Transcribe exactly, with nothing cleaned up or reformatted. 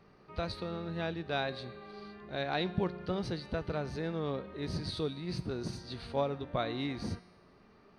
está se tornando realidade. É, a importância de estar trazendo esses solistas de fora do país,